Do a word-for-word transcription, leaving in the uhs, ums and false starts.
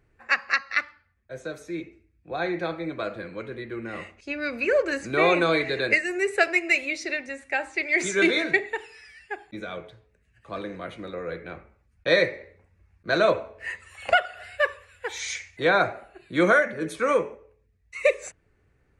S F C. Why are you talking about him? What did he do now? He revealed his face. No, no, he didn't. Isn't this something that you should have discussed in your He secret? revealed. He's out. Calling Marshmallow right now. Hey, Mellow. Shh. Yeah, you heard. It's true.